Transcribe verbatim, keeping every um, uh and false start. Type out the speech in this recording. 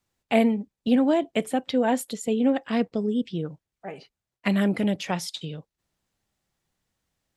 And you know what? It's up to us to say, "You know what? I believe you, Right. and I'm gonna trust you."